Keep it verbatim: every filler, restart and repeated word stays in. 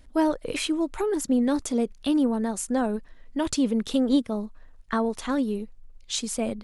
Well, if you will promise me not to let anyone else know, not even King Eagle, I will tell you, she said.